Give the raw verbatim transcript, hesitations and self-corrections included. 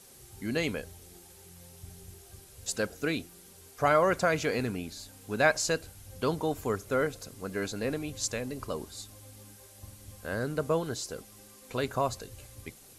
You name it. Step three. Prioritize your enemies. With that said, don't go for a thirst when there's an enemy standing close. And a bonus tip. Play caustic,